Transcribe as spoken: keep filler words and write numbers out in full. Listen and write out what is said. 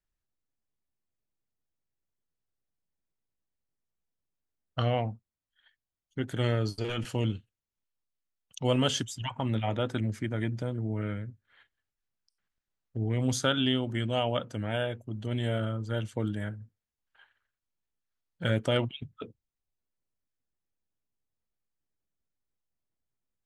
اه، فكرة زي الفل. هو المشي بصراحة من العادات المفيدة جدا و... ومسلي وبيضيع وقت معاك والدنيا زي الفل يعني. آه طيب.